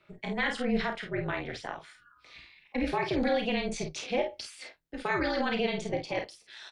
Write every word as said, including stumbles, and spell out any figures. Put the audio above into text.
And that's where you have to remind yourself. And before I can really get into tips, before I really want to get into the tips,